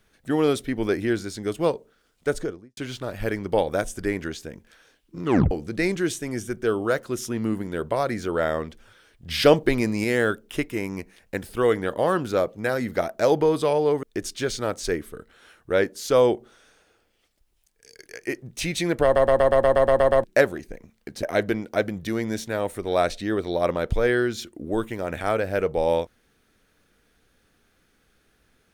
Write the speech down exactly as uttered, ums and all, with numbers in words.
If you're one of those people that hears this and goes, well, that's good. At least they're just not heading the ball. That's the dangerous thing. No, the dangerous thing is that they're recklessly moving their bodies around, jumping in the air, kicking, and throwing their arms up. Now you've got elbows all over. It's just not safer, right? So it, teaching the proper everything. It's, I've been I've been doing this now for the last year with a lot of my players, working on how to head a ball.